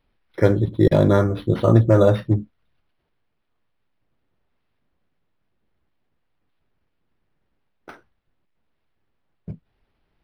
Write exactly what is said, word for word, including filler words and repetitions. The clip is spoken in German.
können sich die Einheimischen das auch nicht mehr leisten.